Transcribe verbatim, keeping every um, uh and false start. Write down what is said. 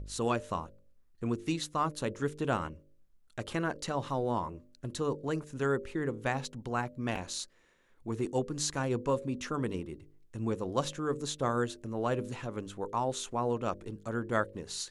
So I thought, and with these thoughts I drifted on. I cannot tell how long, until at length there appeared a vast black mass, where the open sky above me terminated, and where the luster of the stars and the light of the heavens were all swallowed up in utter darkness.